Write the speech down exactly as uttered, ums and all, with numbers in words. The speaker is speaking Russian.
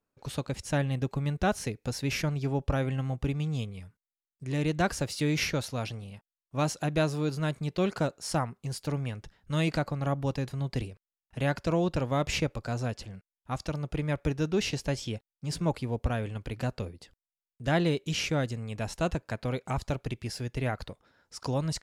Кусок официальной документации посвящен его правильному применению. Для редакса все еще сложнее. Вас обязывают знать не только сам инструмент, но и как он работает внутри. React Router вообще показателен. Автор, например, предыдущей статьи не смог его правильно приготовить. Далее еще один недостаток, который автор приписывает React – склонность